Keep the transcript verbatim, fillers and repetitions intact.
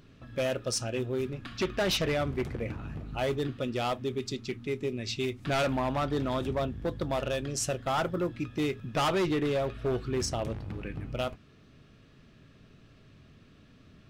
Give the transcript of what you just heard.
ਪੈਰ ਪਸਾਰੇ ਹੋਏ ਨੇ। ਚਿੱਟਾ ਸ਼ਰੇਆਮ ਵਿਕ ਰਿਹਾ ਹੈ। ਆਏ ਦਿਨ ਪੰਜਾਬ ਦੇ ਵਿੱਚ ਚਿੱਟੇ ਤੇ ਨਸ਼ੇ ਨਾਲ ਮਾਵਾਂ ਦੇ ਨੌਜਵਾਨ ਪੁੱਤ ਮਰ ਰਹੇ ਨੇ। ਸਰਕਾਰ ਵੱਲੋਂ ਕੀਤੇ ਦਾਅਵੇ ਜਿਹੜੇ ਆ ਉਹ ਖੋਖਲੇ ਸਾਬਤ ਹੋ ਰਹੇ ਨੇ। ਪਰ